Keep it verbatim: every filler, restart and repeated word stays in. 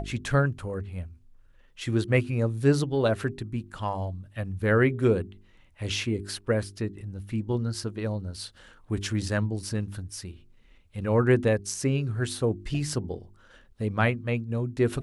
She turned toward him. She was making a visible effort to be calm and very good, as she expressed it in the feebleness of illness which resembles infancy, in order that, seeing her so peaceable, they might make no difficulty